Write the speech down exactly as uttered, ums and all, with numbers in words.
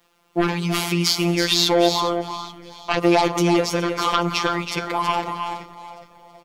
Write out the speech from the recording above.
What are you feasting your soul on? Are they ideas that are contrary to God?